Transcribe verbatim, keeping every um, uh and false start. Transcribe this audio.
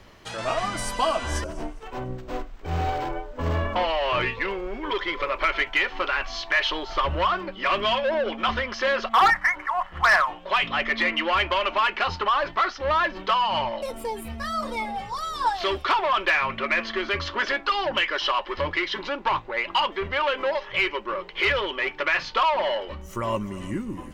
from our sponsor. Are you looking for the perfect gift for that special someone? Young or old, nothing says, I think you're swell, quite like a genuine, bona fide, customized, personalized doll. It's as though they're alive. So come on down to Metzger's Exquisite Doll Maker Shop with locations in Brockway, Ogdenville, and North Haverbrook. He'll make the best doll. From you.